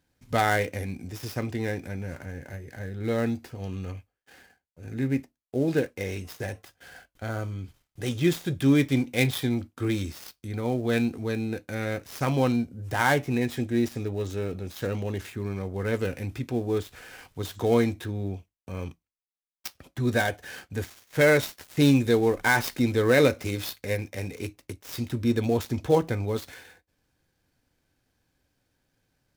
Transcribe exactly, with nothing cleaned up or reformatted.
by, and this is something I I, I, I learned on uh, a little bit older age, that um, they used to do it in ancient Greece. You know, when when uh, someone died in ancient Greece, and there was a the ceremony, funeral, or whatever, and people was was going to um, do that, the first thing they were asking the relatives, and and it it seemed to be the most important, was,